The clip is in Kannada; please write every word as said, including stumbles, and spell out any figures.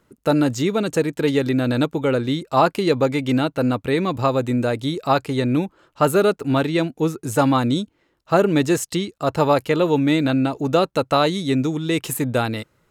ತನ್ನ ಜೀವನಚರಿತ್ರೆಯಲ್ಲಿನ ನೆನಪುಗಳಲ್ಲಿ ಆಕೆಯ ಬಗೆಗಿನ ತನ್ನ ಪ್ರೇಮಭಾವದಿಂದಾಗಿ ಆಕೆಯನ್ನು ಹಜ಼ರತ್ ಮರಿಯಂ ಉಜ಼್ ಜ಼ಮಾನಿ, ಹರ್ ಮೆಜೆಸ್ಟಿ ಅಥವಾ ಕೆಲವೊಮ್ಮೆ ನನ್ನ ಉದಾತ್ತ ತಾಯಿ ಎಂದು ಉಲ್ಲೇಖಿಸಿದ್ದಾನೆ.